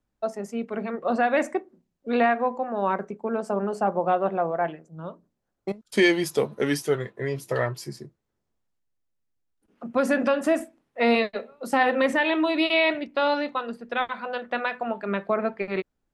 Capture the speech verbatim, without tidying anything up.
O sea, sí, por ejemplo, o sea, ves que le hago como artículos a unos abogados laborales, ¿no? Sí, he visto, he visto en, en Instagram, sí, sí. Pues entonces, eh, o sea, me sale muy bien y todo, y cuando estoy trabajando el tema, como que me acuerdo que